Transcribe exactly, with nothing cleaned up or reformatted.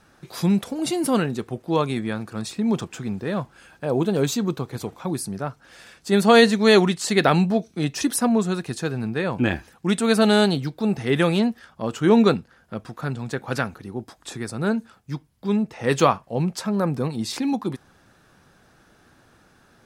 군 통신선을 이제 복구하기 위한 그런 실무 접촉인데요. 오전 열 시부터 계속 하고 있습니다. 지금 서해지구에 우리 측의 남북 출입사무소에서 개최가 됐는데요. 네. 우리 쪽에서는 육군 대령인 조용근 북한 정책과장 그리고 북측에서는 육군 대좌 엄창남 등 이 실무급이